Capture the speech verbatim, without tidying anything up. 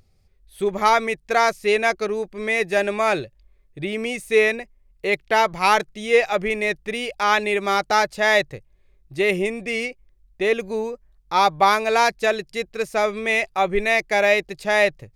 सुभामित्रा सेनक रूपमे जनमल, रिमी सेन एकटा भारतीय अभिनेत्री आ निर्माता छथि जे हिन्दी, तेलुगु आ बाङ्ग्ला चलचित्रसबमे अभिनय करैत छथि।